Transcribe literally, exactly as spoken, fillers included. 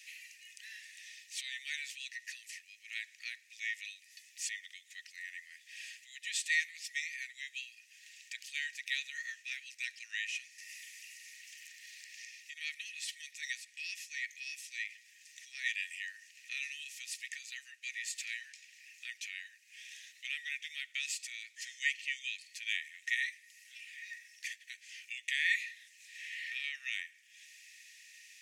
So you might as well get comfortable, but I, I believe it'll seem to go quickly anyway. But would you stand with me and we will declare together our Bible declaration? You know, I've noticed one thing. It's awfully, awfully quiet in here. I don't know if it's because everybody's tired. I'm tired. But I'm going to do my best to, to wake you up today, okay? Okay? All right.